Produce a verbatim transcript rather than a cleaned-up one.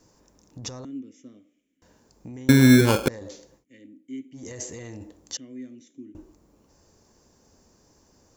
Jalan Besar, Meng Yi Hotel, and A P S N Chaoyang School.